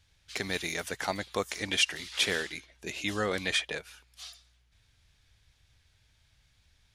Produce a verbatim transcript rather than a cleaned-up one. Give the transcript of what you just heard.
Committee of the comic book industry charity The Hero Initiative.